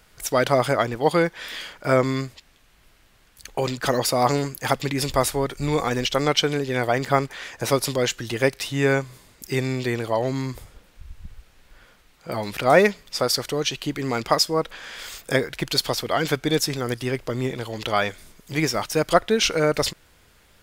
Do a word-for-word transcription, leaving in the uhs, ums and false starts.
zwei Tage, eine Woche. Ähm, und kann auch sagen, er hat mit diesem Passwort nur einen Standard-Channel, den er rein kann. Er soll zum Beispiel direkt hier in den Raum Raum drei, das heißt auf Deutsch, ich gebe ihm mein Passwort, er gibt das Passwort ein, verbindet sich und landet direkt bei mir in Raum drei. Wie gesagt, sehr praktisch, äh, dass